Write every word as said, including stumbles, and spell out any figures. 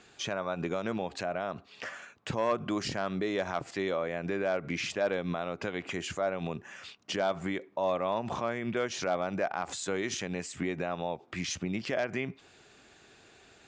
شنوندگان محترم، تا دوشنبه هفته آینده در بیشتر مناطق کشورمون جوی آرام خواهیم داشت. روند افزایش نسبی دما پیش بینی کردیم.